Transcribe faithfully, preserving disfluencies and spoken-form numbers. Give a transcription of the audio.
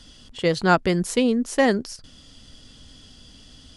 She has not been seen since.